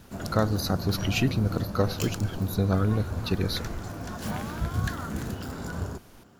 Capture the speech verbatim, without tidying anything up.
Отказываться от исключительно краткосрочных национальных интересов.